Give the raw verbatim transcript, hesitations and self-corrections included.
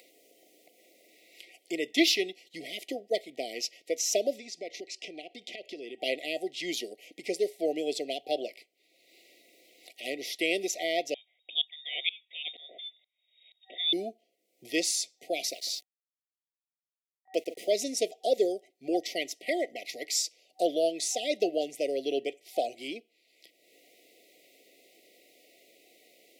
In addition, you have to recognize that some of these metrics cannot be calculated by an average user because their formulas are not public. I understand this adds up to this process. But the presence of other, more transparent metrics alongside the ones that are a little bit foggy